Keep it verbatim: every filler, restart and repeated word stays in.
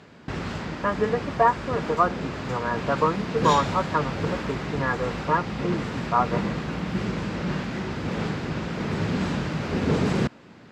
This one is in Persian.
مجلات بحث و انتقاد پیش می‌آمد و با اینکه با آنها تماسک فکری نداشتم خیلی بی‌فایده بود.